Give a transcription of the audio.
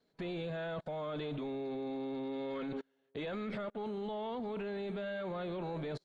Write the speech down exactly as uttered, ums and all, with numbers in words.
فيها خالدون يمحق الله الربا ويربي